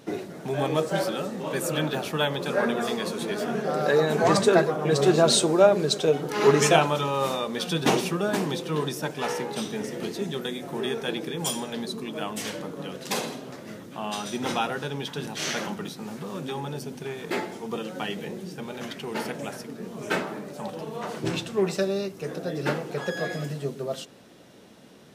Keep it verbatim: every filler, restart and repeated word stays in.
Mohammad Mishra president Jharsuguda amateur body building association mister mister Jharsuguda mister Odisha हमर mister Jharsuguda and mister Odisha classic championship अछि जोटा कि बीस तारिख रे मनमोहन स्कूल ग्राउंड रे पाक जाउछ दिन बारह रे मिस्टर झारसुगुड़ा कंपटीशन हबो जो माने सेथरे ओवरऑल पाइबे से माने मिस्टर ओडिशा क्लासिक रे समर्थ मिस्टर ओडिशा रे केतेटा जिल्ला केते प्रतिनिधि जोग दबार